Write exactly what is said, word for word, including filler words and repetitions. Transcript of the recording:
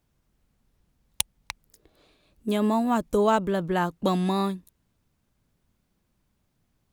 Nyama wa towa bla-bla kpomoi.